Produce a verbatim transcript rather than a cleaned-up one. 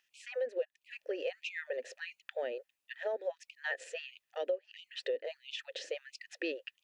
Siemens would quickly in German explain the point, but Helmholtz cannot see, although he understood English, which Siemens could speak.